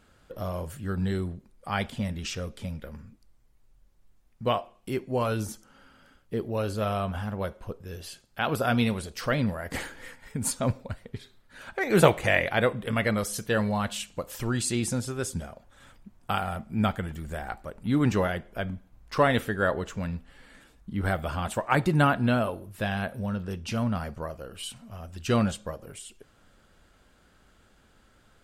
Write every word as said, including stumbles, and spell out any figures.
of your new eye candy show kingdom. Well, it was, it was, um, how do I put this? That was, I mean, it was a train wreck in some ways. I mean, it was okay. I don't, am I going to sit there and watch, what, three seasons of this? No. Uh, I'm not going to do that, but you enjoy. I, I'm trying to figure out which one you have the hots for. I did not know that one of the Jonai brothers, uh, the Jonas brothers,